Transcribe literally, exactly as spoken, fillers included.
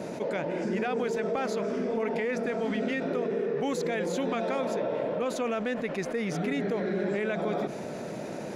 Y damos ese paso porque este movimiento busca el summa causa, no solamente que esté inscrito en la Constitución.